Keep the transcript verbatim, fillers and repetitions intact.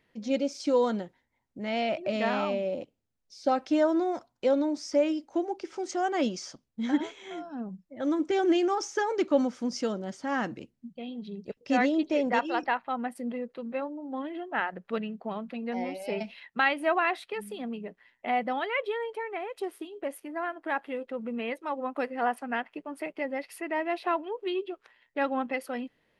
direciona, né? Que legal. É, só que eu não, eu não sei como que funciona isso. Ah, Eu não tenho nem noção de como funciona, sabe? entendi. Eu Pior queria que de- da entender. plataforma assim do YouTube eu não manjo nada, por enquanto ainda não sei. É, Mas eu acho que assim, amiga, é, dá uma olhadinha na internet, assim, pesquisa lá no próprio YouTube mesmo, alguma coisa relacionada, que com certeza acho que você deve achar algum vídeo de alguma pessoa